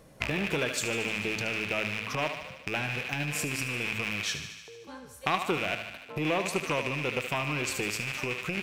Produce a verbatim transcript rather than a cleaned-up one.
then collects relevant data regarding crop, land and seasonal information. After that, he logs the problem that the farmer is facing through a print